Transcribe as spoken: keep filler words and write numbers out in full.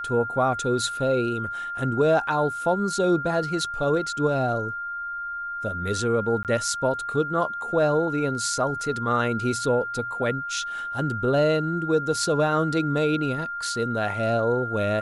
Torquato's fame, and where Alfonso bade his poet dwell. The miserable despot could not quell the insulted mind he sought to quench, and blend with the surrounding maniacs in the hell where